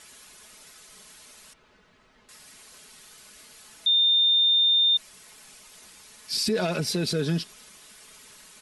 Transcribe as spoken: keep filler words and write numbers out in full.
Se a, se, se a gente